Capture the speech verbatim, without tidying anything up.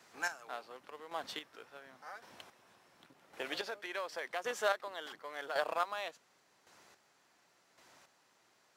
Nada, güey. Ah, soy el propio machito, está bien. ¿Ah? El bicho se tiró, se, casi se da con, el, con el, la rama esa.